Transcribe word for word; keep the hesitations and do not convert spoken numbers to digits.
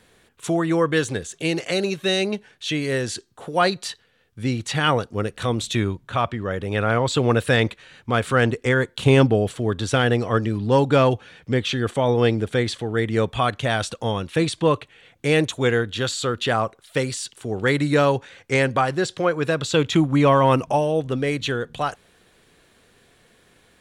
for your business in anything. She is quite the talent when it comes to copywriting. And I also want to thank my friend Eric Campbell for designing our new logo. Make sure you're following the Face for Radio podcast on Facebook and Twitter. Just search out Face for Radio. And by this point with episode two, we are on all the major platforms.